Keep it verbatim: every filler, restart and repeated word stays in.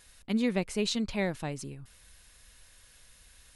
and your vexation terrifies you.